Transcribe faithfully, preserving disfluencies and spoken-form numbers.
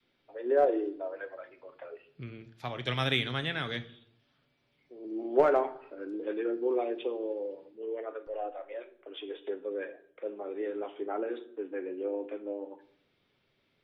familia y la veré por aquí por Cádiz. Mm, ¿Favorito el Madrid, no mañana o qué? Bueno, el, el Liverpool ha hecho muy buena temporada también, pero sí que es cierto que, que el Madrid en las finales, desde que yo tengo